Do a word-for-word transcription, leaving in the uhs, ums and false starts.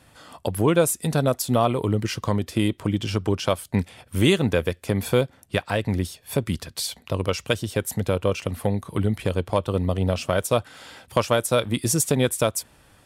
Obwohl das Internationale Olympische Komitee politische Botschaften während der Wettkämpfe ja eigentlich verbietet. Darüber spreche ich jetzt mit der Deutschlandfunk-Olympia-Reporterin Marina Schweizer. Frau Schweizer, wie ist es denn jetzt dazu?